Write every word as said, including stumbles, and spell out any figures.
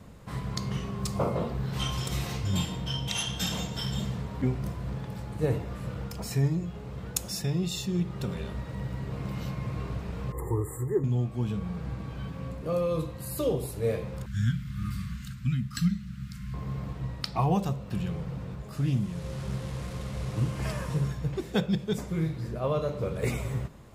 で先先週行ったかや。これすげえ濃厚じゃない？ああ、そうですね。え？何クリ泡立ってるじゃん。クリーミーや。泡立ってはない。